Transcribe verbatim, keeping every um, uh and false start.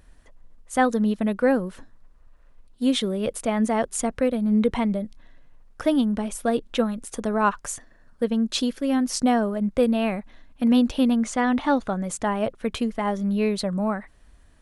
seldom even a grove. Usually it stands out separate and independent, clinging by slight joints to the rocks, living chiefly on snow and thin air, and maintaining sound health on this diet for two thousand years or more.